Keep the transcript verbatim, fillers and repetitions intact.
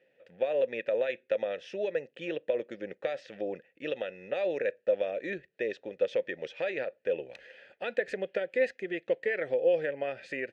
valmiita laittamaan Suomen kilpailukyvyn kasvuun ilman naurettavaa yhteiskuntasopimushaihattelua. Anteeksi, mutta tämä keskiviikko-kerho-ohjelma siirtyy